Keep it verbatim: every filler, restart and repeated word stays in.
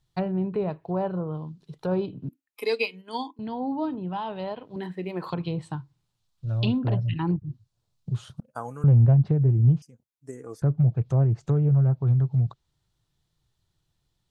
Totalmente de acuerdo. Estoy, creo que no, no hubo ni va a haber una serie mejor que esa. No, impresionante. Claro. Uf, a uno lo engancha desde el inicio. De, o sea, como que toda la historia uno la va cogiendo como